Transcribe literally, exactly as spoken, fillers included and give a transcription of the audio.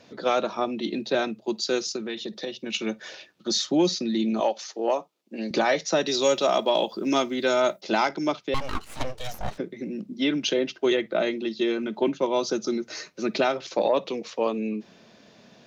gerade haben, die internen Prozesse, welche technische Ressourcen liegen auch vor. Gleichzeitig sollte aber auch immer wieder klar gemacht werden, in jedem Change-Projekt eigentlich eine Grundvoraussetzung ist, ist eine klare Verortung von